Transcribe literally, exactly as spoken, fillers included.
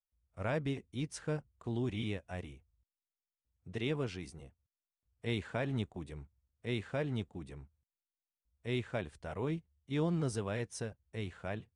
Раби Ицха Клурия Ари. Древо жизни. Эйхаль Никудим, Эйхаль Никудим. Эйхаль второй, и он называется Эйхаль